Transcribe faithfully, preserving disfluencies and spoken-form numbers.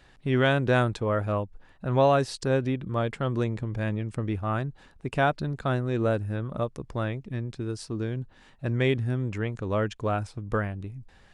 He ran down to our help, and while I steadied my trembling companion from behind, the captain kindly led him up the plank into the saloon and made him drink a large glass of brandy.